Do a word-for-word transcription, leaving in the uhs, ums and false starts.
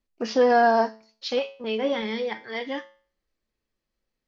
不是谁哪个演员演的来着？